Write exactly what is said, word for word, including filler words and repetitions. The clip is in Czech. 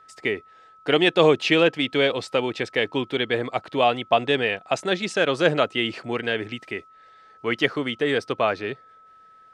Kromě toho Chile tweetuje o stavu české kultury během aktuální pandemie a snaží se rozehnat jejich chmurné vyhlídky. Vojtěchu, vítej ve Stopáži.